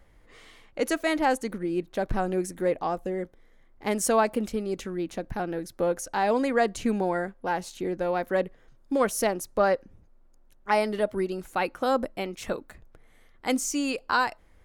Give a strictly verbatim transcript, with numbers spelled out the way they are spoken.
It's a fantastic read. Chuck Palahniuk's a great author. And so I continue to read Chuck Palahniuk's books. I only read two more last year, though. I've read more since, but I ended up reading Fight Club and Choke. And see, I